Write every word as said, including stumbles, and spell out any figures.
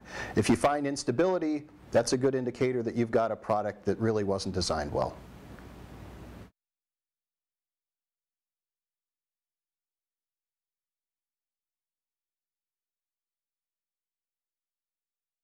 If you find instability, that's a good indicator that you've got a product that really wasn't designed well.